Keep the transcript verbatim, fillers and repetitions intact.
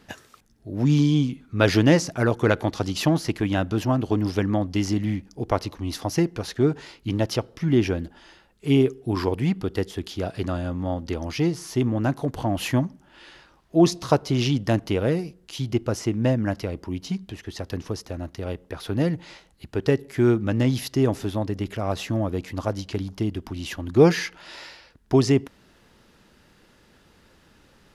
Oui, ma jeunesse, alors que la contradiction, c'est qu'il y a un besoin de renouvellement des élus au Parti communiste français parce qu'ils n'attirent plus les jeunes. Et aujourd'hui, peut-être ce qui a énormément dérangé, c'est mon incompréhension aux stratégies d'intérêt qui dépassaient même l'intérêt politique, puisque certaines fois c'était un intérêt personnel, et peut-être que ma naïveté en faisant des déclarations avec une radicalité de position de gauche posait